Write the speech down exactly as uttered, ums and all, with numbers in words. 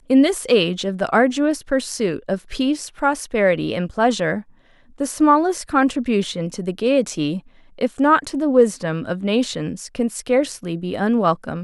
In this age of the arduous pursuit of peace, prosperity, and pleasure, the smallest contribution to the gaiety, if not to the wisdom of nations, can scarcely be unwelcome.